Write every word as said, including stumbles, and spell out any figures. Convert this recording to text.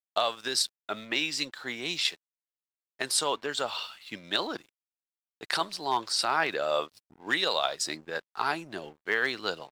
of this amazing creation. And so there's a humility that comes alongside of realizing that I know very little